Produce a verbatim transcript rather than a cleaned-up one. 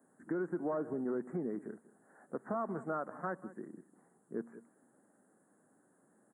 as good as it was when you were a teenager. The problem is not heart disease. It's